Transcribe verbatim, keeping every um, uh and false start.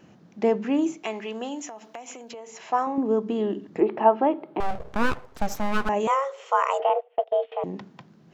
Debris and remains of passengers found will be recovered and brought to Surabaya for identification.